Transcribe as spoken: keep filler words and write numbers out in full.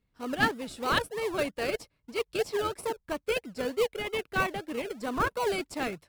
हमरा विश्वास नहि होइत अछि जे किछु लोकसभ कतेक जल्दी क्रेडिट कार्डक ऋण जमा कऽ लैत छथि।